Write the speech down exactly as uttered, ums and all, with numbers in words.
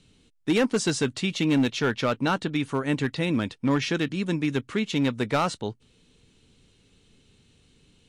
The emphasis of teaching in the church ought not to be for entertainment, nor should it even be the preaching of the gospel.